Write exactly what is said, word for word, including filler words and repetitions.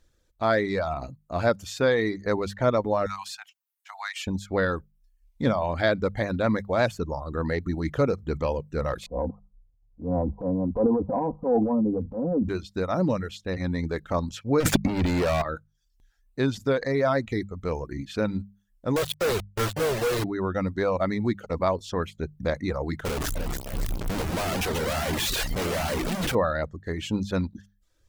I uh, I have to say it was kind of one of those situations where, you know, had the pandemic lasted longer, maybe we could have developed it ourselves. You know what I'm saying? But it was also one of the advantages that I'm understanding that comes with E D R is the A I capabilities. And and let's say there's no way we were going to be able, I mean, we could have outsourced it, that, you know, we could have modularized A I into our applications. And